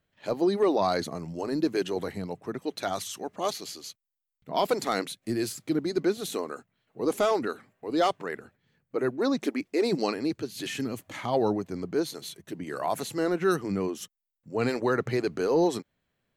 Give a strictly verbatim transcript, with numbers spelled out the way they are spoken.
heavily relies on one individual to handle critical tasks or processes. Now, oftentimes, it is going to be the business owner or the founder or the operator, but it really could be anyone in any position of power within the business. It could be your office manager who knows when and where to pay the bills and